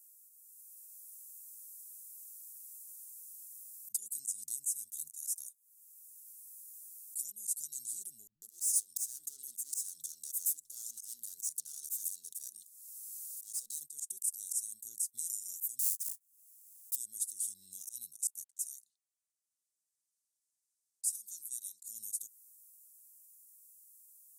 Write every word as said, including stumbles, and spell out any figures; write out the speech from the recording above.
Drücken Sie den Sampling-Taster. Kronos kann in jedem Modus zum Samplen und Resamplen der verfügbaren Eingangssignale verwendet werden. Außerdem unterstützt er Samples mehrerer Formate. Hier möchte ich Ihnen nur einen Aspekt zeigen. Samplen wir den Kronos doch.